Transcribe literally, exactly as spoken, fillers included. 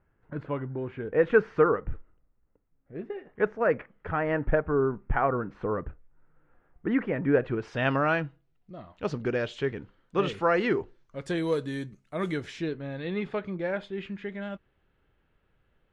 It's fucking bullshit. It's just syrup. Is it? It's like cayenne pepper powder and syrup. But you can't do that to a samurai. No. That's some good-ass chicken. They'll hey, just fry you. I'll tell you what, dude. I don't give a shit, man. Any fucking gas station chicken out